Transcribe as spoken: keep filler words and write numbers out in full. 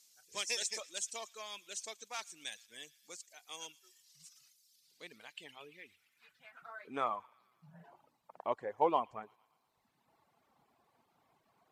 Punch, let's talk. Let's talk. Um, let's talk the boxing match, man. What's um? Wait a minute, I can't hardly hear you. You can't. All right. No. Okay, hold on, Punch.